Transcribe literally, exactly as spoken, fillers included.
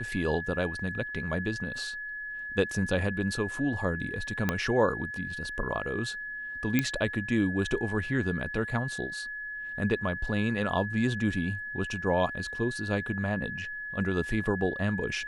feel that I was neglecting my business, that since I had been so foolhardy as to come ashore with these desperadoes, the least I could do was to overhear them at their councils, and that my plain and obvious duty was to draw as close as I could manage under the favorable ambush